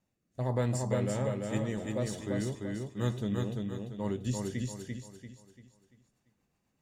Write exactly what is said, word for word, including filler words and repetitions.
Arban Sbala est né en Pasrur, maintenant dans le district